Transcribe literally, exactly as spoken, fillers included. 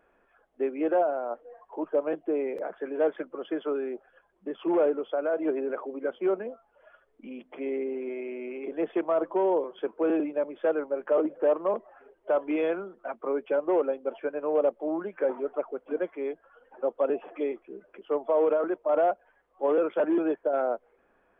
debiera justamente acelerarse el proceso de, de suba de los salarios y de las jubilaciones, y que en ese marco se puede dinamizar el mercado interno, también aprovechando la inversión en obra pública y otras cuestiones que nos parece que, que, que son favorables para poder salir de esta